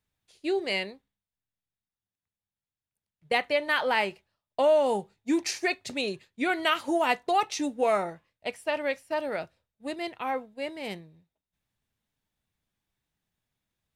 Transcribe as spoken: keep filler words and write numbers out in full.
human that they're not like, oh, you tricked me. You're not who I thought you were, et cetera, et cetera. Women are women.